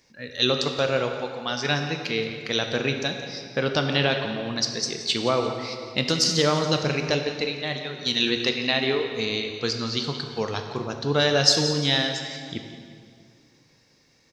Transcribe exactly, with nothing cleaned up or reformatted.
El otro perro era un poco más grande que, que la perrita, pero también era como una especie de chihuahua. Entonces llevamos la perrita al veterinario y en el veterinario eh, pues nos dijo que por la curvatura de las uñas y